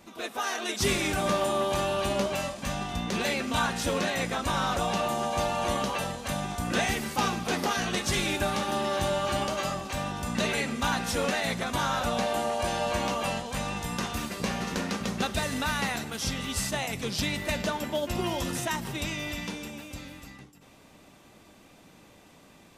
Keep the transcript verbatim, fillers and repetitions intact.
Per farle giro, le macho, le camaro, le fan per farle giro, le macho, le camaro. Ma belle-mère me chérissait que j'étais donc bon pour sa fille.